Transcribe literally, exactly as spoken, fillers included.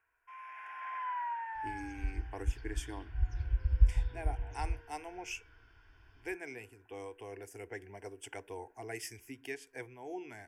η παροχή υπηρεσιών. Ναι, αλλά αν, αν όμως δεν ελέγχεται το, το ελεύθερο επάγγελμα εκατό τοις εκατό, αλλά οι συνθήκες ευνοούν